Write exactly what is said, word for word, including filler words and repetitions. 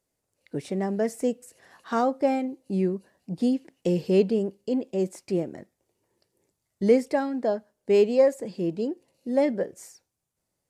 Question number six. How can you give a heading in H T M L? List down the various heading labels.